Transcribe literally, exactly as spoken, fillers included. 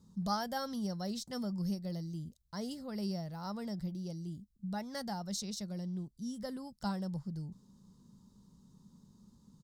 ಬಾದಾಮಿಯ ವೈಷ್ಣವ ಗುಹೆಗಳಲ್ಲಿ, ಐಹೊಳೆಯ ರಾವಣಘಡಿಯಲ್ಲಿ ಬಣ್ಣದ ಅವಶೇಷಗಳನ್ನು ಈಗಲೂ ಕಾಣಬಹುದು.